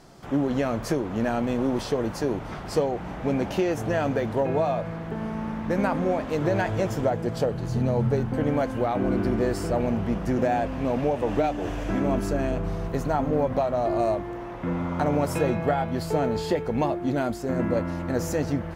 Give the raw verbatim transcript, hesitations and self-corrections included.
We were young too, you know what I mean? We were shorty too. So when the kids now, they grow up, they're not more, in, they're not into like the churches, you know? They pretty much, well, I want to do this, I want to be, do that, you know, more of a rebel, you know what I'm saying? It's not more about a, a I don't want to say grab your son and shake him up, you know what I'm saying? But in a sense, you